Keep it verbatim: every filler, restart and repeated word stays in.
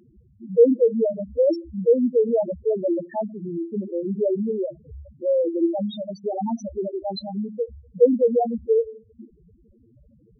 veinte días después, veinte días después del descanso que hicimos de un día y medio, dedicamos a la masa, que era de casa mucho, veinte días después,